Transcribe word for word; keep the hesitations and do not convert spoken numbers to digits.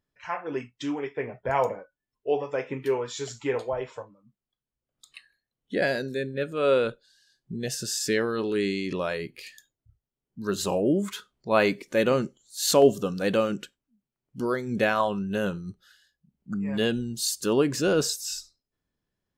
can't really do anything about it. All that they can do is just get away from them. Yeah, and they're never necessarily, like, resolved. Like, they don't solve them. They don't bring down Nim. Yeah. Nim still exists.